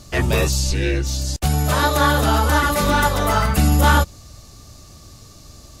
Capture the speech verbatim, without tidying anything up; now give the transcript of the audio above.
Nemesis. La la la la la la la.